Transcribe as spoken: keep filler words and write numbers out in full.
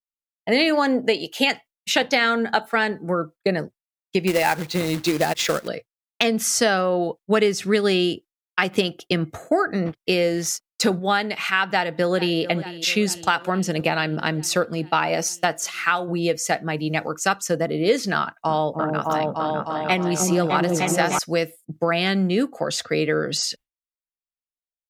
And anyone that you can't shut down up front, we're going to give you the opportunity to do that shortly. And so what is really, I think, important is to, one, have that ability and choose platforms. And again, I'm I'm certainly biased. That's how we have set Mighty Networks up, so that it is not all or nothing. All, all, all, and we see a lot of success with brand new course creators